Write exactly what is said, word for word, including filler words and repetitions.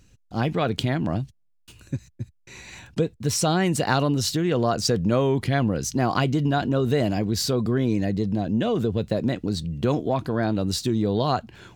I brought a camera. But the signs out on the studio lot said no cameras. Now, I did not know then. I was so green. I did not know that what that meant was don't walk around on the studio lot